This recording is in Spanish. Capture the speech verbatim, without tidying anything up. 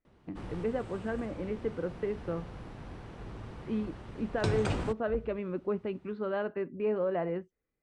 En vez de apoyarme en este proceso, y, y sabes, vos sabés que a mí me cuesta incluso darte diez dólares,